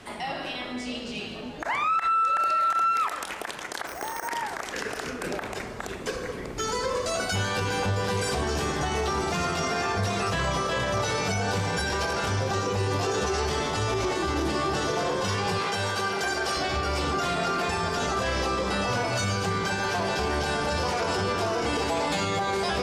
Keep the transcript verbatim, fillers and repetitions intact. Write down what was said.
O M G G.